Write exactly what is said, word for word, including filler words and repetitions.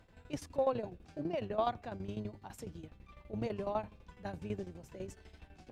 Escolham o melhor caminho a seguir, o melhor da vida de vocês.